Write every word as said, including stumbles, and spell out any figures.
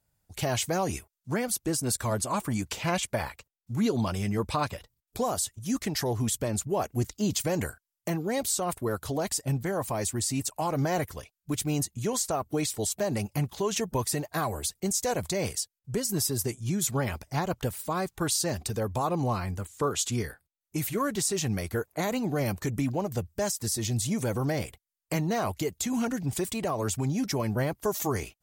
Cash value. Ramps Business Cards offer you cash back, real money in your pocket. Plus, you control who spends what with each vendor. And Ramps software collects and verifies receipts automatically, which means you'll stop wasteful spending and close your books in hours instead of days. Businesses that use Ramp add up to five percent to their bottom line the first year. If you're a decision maker, adding Ramp could be one of the best decisions you've ever made. And now get two hundred fifty dollars when you join Ramp for free.